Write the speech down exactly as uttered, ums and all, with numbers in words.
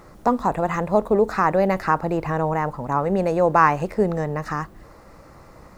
ต้องขอประทานโทษคุณลูกค้าด้วยนะคะพอดีทางโรงแรมของเราไม่มีนโยบายให้คืนเงินนะคะ